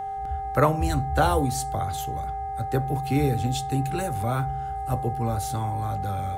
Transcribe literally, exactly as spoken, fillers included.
para aumentar o espaço lá. Até porque a gente tem que levar a população lá da,